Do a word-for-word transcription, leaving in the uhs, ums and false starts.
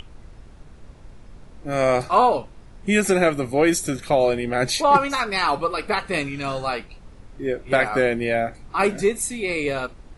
Uh, oh. He doesn't have the voice to call any matches. Well, I mean, not now, but like back then, you know, like... Yeah, back yeah. then, yeah. I did see a... Uh,